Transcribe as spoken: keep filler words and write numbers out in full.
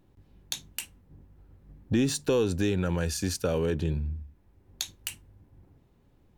Dis Thursday na my sister wedding.